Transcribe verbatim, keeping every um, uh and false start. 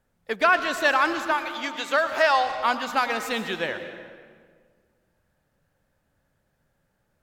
If God just said, I'm just not, you deserve hell, I'm just not going to send you there.